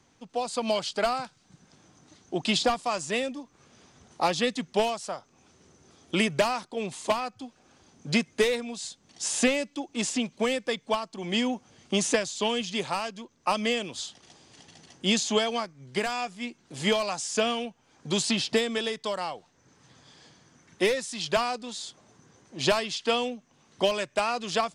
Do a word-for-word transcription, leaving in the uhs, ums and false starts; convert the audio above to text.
Possa mostrar o que está fazendo, a gente possa lidar com o fato de termos cento e cinquenta e quatro mil em sessões de rádio a menos. Isso é uma grave violação do sistema eleitoral. Esses dados já estão coletados, já